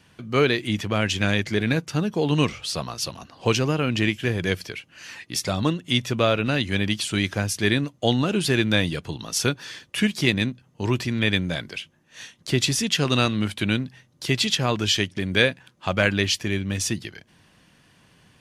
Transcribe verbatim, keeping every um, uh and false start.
Böyle itibar cinayetlerine tanık olunur zaman zaman. Hocalar öncelikle hedeftir. İslam'ın itibarına yönelik suikastlerin onlar üzerinden yapılması, Türkiye'nin rutinlerindendir. Keçisi çalınan müftünün keçi çaldı şeklinde haberleştirilmesi gibi.